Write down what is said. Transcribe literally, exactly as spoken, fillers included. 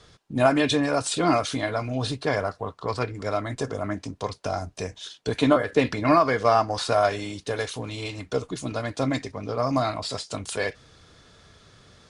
Nella mia generazione, alla fine, la musica era qualcosa di veramente, veramente importante, perché noi ai tempi non avevamo, sai, i telefonini, per cui fondamentalmente quando eravamo nella nostra stanzetta,